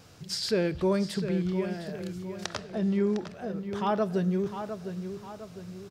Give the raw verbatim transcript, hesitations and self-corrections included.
It's uh, going to be uh, a new uh, part of the new part of the new part of the new